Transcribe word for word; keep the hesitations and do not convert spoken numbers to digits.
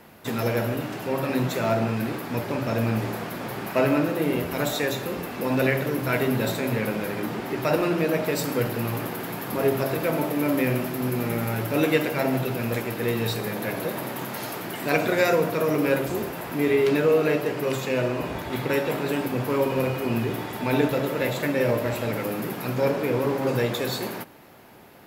నలుగురిని కోట నుంచి ఆరు మందిని మొత్తం పది మంది పది మందిని అరెస్ట్ చేస్తూ వంద లీటర్ల తాడిని దర్శనం చేయడం జరిగింది. ఈ పది మంది మీద కేసులు పెడుతున్నాము. మరి పత్రికా ముఖంగా మేము కళ్ళు గీత కార్మికులకి అందరికీ తెలియజేసేది ఏంటంటే, కలెక్టర్ గారు ఉత్తర్వుల మేరకు మీరు ఎన్ని రోజులైతే క్లోజ్ చేయాలనో ఇప్పుడైతే ప్రజెంట్ ముప్పై ఒకటి వరకు ఉంది, మళ్ళీ తదుపరి ఎక్స్టెండ్ అయ్యే అవకాశాలు కూడా ఉంది. అంతవరకు ఎవరు కూడా దయచేసి